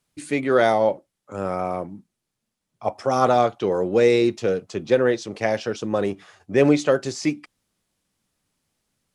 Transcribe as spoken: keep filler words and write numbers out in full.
figure out um, a product or a way to, to generate some cash or some money, then we start to seek